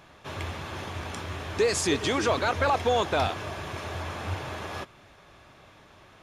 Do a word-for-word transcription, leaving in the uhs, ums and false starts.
Decidiu jogar pela ponta.